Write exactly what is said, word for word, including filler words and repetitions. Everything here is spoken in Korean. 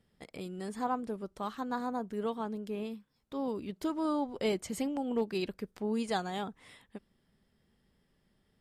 있는 사람들부터 하나하나 늘어가는 게 또 유튜브의 재생 목록에 이렇게 보이잖아요.